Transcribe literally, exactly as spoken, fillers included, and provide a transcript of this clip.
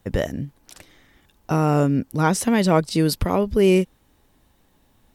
been. Um, last time I talked to you was probably